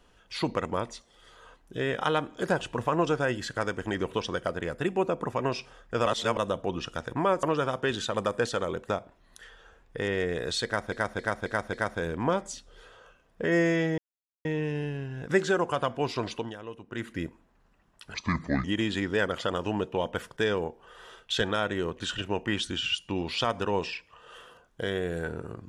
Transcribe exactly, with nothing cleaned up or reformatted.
super match. Ε, αλλά εντάξει, προφανώς δεν θα έχει σε κάθε παιχνίδι οκτώ στα δεκατρία τρίποτα, προφανώς δεν θα βάζει σαράντα πόντους σε κάθε μάτς, προφανώς δεν θα παίζει σαράντα τέσσερα λεπτά ε, σε κάθε, κάθε, κάθε, κάθε, κάθε μάτς. Ε, ε, δεν ξέρω κατά πόσον στο μυαλό του Πρίφτη γυρίζει η ιδέα να ξαναδούμε το απευκταίο σενάριο της χρησιμοποίησης του Σαντ Ρος ε,